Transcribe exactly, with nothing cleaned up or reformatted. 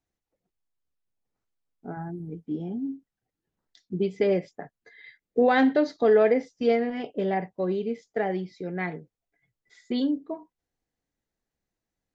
Ah, muy bien. Dice esta. ¿Cuántos colores tiene el arco iris tradicional? ¿Cinco,